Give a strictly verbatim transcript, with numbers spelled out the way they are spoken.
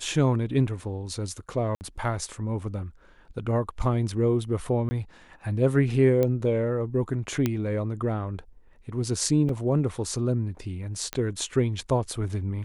shone at intervals as the clouds passed from over them. The dark pines rose before me, and every here and there a broken tree lay on the ground. It was a scene of wonderful solemnity, and stirred strange thoughts within me.